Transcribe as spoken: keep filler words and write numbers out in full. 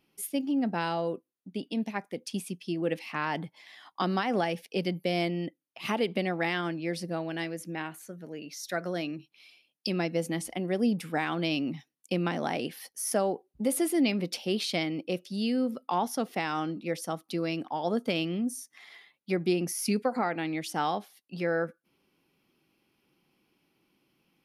Thinking about the impact that T C P would have had on my life, it had been, had it been around years ago when I was massively struggling in my business and really drowning in my life. So this is an invitation. If you've also found yourself doing all the things, you're being super hard on yourself, you're